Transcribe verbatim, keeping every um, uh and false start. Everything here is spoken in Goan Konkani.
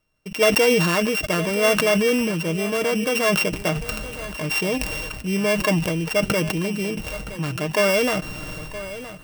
तितल्याच्याही हा दिसता गोंयाक लागून म्हजो विमो रद्द जावंक शकता अशें विमो कंपनीच्या प्रतिनिधीन म्हाका कळयलां.